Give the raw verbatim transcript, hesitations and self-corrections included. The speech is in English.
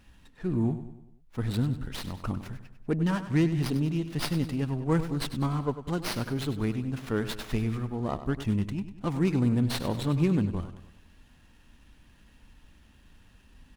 who, for his own personal comfort, would not rid his immediate vicinity of a worthless mob of bloodsuckers awaiting the first favorable opportunity of regaling themselves on human blood.